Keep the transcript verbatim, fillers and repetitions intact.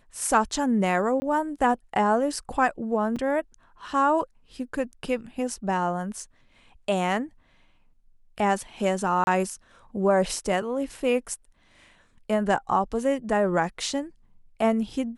such a narrow one that Alice quite wondered how he could keep his balance, and as his eyes were steadily fixed in the opposite direction, and he